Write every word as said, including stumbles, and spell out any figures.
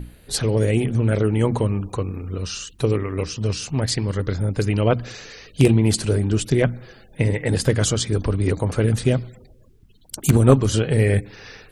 salgo de ahí, de una reunión con, con los, todos los dos máximos representantes de Innovat y el ministro de Industria. Eh, en este caso ha sido por videoconferencia. Y bueno, pues eh,